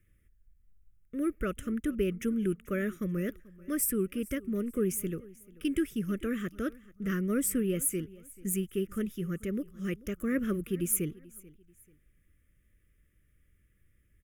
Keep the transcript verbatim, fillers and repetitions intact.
মোৰ প্ৰথমটো বেডৰুম লুট কৰাৰ সময়ত মই চোৰকেইটাক মন কৰিছিলোঁ, কিন্তু সিহঁতৰ হাতত ডাঙৰ ছুৰী আছিল যিকেইখন সিহঁতে মোক হত্যা কৰাৰ ভাবুকি দিছিল।